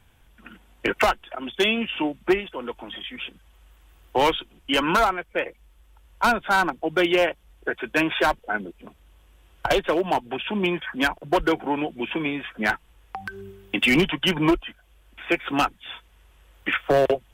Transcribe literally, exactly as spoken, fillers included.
In fact, I'm saying so based on the Constitution. Because your man say, answer obey presidential primary. I say, oh my busu means nya, but the chrono busu means nya. And you need to give notice six months before